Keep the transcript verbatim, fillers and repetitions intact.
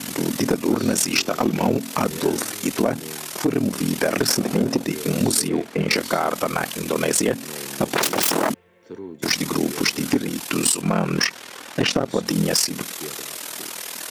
O ditador nazista alemão Adolf Hitler foi removida recentemente de um museu em Jakarta, na Indonésia, após de grupos de direitos humanos. A estátua tinha sido